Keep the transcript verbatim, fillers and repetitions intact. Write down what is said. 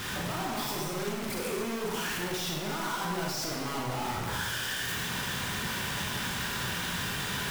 Vamos fazer o restaurar nessa mala.